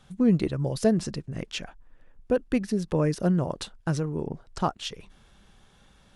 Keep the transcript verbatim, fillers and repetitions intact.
wounded a more sensitive nature, but Biggs's boys are not, as a rule, touchy.